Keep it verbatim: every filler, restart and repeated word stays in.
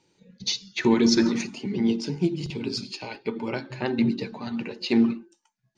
Iki cyorezo gifite ibimenyetso nk'iby'icyorezo cya Ebola kandi bijya kwandura kimwe.